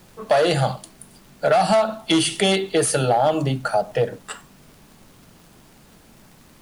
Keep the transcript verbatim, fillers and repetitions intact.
ਪਏ ਹਾਂ ਰਾਹ ਇਸ਼ਕੇ ਇਸਲਾਮ ਦੀ ਖਾਤਿਰ